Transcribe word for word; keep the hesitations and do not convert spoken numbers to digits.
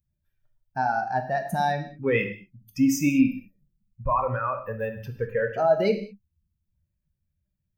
uh, at that time. Wait, D C bought them out and then took their character? Uh, they